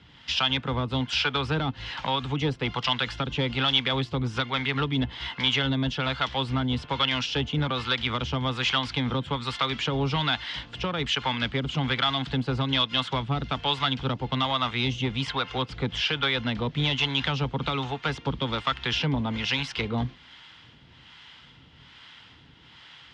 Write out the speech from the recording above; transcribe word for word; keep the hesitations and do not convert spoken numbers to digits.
Mieszczanie prowadzą trzy do zera. O dwudziestej początek starcia Jagiellonii Białystok z Zagłębiem Lubin. Niedzielne mecze Lecha Poznań z Pogonią Szczecin oraz Legii Warszawa ze Śląskiem Wrocław zostały przełożone. Wczoraj, przypomnę, pierwszą wygraną w tym sezonie odniosła Warta Poznań, która pokonała na wyjeździe Wisłę Płock trzy do jednego. Opinia dziennikarza portalu W P Sportowe Fakty Szymona Mierzyńskiego.